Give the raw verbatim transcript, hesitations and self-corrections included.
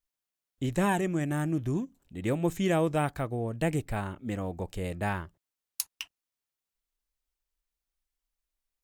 Ithaa rĩmwe na nuthu nĩrĩo mũbira ũthakagwo ndagĩka mĩrongo kenda.